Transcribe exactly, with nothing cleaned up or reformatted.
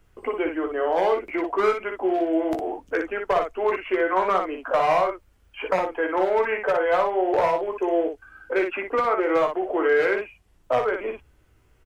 de junior, jucând cu echipa Turciei non-amical și antenorii care au, au avut o reciclare la București, a venit